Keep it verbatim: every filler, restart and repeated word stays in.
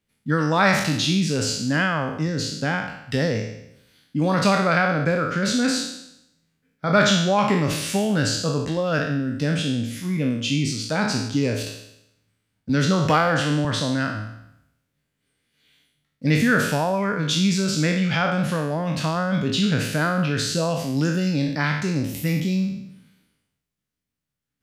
Your life to Jesus now is that day. You want to talk about having a better Christmas? How about you walk in the fullness of the blood and redemption and freedom of Jesus? That's a gift. And there's no buyer's remorse on that one. And if you're a follower of Jesus, maybe you have been for a long time, but you have found yourself living and acting and thinking